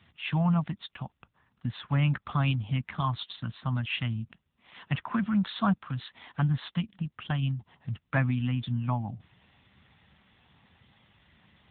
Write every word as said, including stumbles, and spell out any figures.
Shorn of its top, the swaying pine here casts a summer shade, and quivering cypress and the stately plane and berry-laden laurel.